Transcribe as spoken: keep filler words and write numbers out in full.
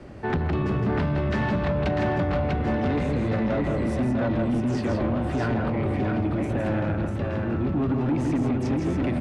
Siamo a fianco di questa